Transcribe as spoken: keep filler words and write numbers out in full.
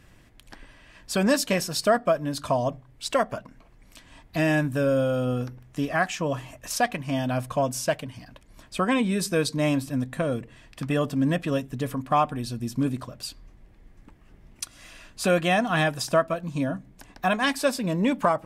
So in this case, the start button is called start button. And the, the actual second hand I've called second hand. So we're going to use those names in the code to be able to manipulate the different properties of these movie clips. So again, I have the start button here, and I'm accessing a new property